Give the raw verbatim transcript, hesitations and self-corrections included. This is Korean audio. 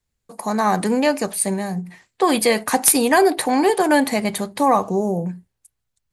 거나 능력이 없으면 또 이제 같이 일하는 동료들은 되게 좋더라고.